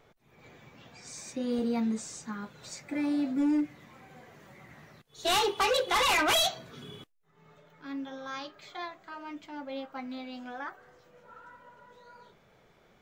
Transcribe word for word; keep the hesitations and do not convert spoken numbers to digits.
சரி அந்த சப்ஸ்கிரைப் சரி பண்ணி தரேன் வை and like share comment அப்படியே பண்ணிடுறீங்களா